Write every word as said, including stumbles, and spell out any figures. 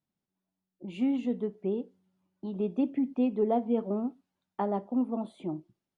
Juge de paix, il est député de l'Aveyron à la Convention.